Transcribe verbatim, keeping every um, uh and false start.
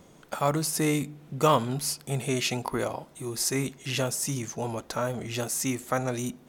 How to say gums in Haitian Creole? You say gencive one more time. Gencive. Finally,